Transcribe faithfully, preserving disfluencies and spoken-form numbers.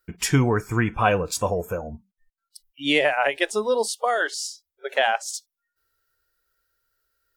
two or three pilots the whole film. Yeah, it gets a little sparse, the cast.